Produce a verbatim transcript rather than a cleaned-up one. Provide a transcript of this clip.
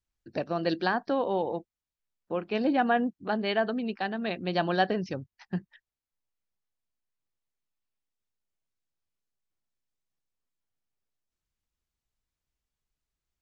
perdón, del plato o, o por qué le llaman bandera dominicana? Me, me llamó la atención.